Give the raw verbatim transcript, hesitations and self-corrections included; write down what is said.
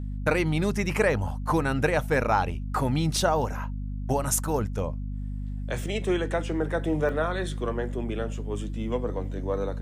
tre minuti di Cremo con Andrea Ferrari comincia ora. Buon ascolto. È finito il calciomercato invernale, sicuramente un bilancio positivo per quanto riguarda la